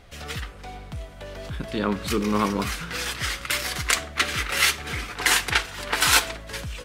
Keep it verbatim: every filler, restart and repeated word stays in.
Vediamo solo una mano.